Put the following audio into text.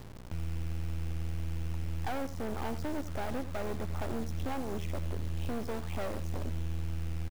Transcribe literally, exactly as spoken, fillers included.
Ellison also was guided by the department's piano instructor, Hazel Harrison.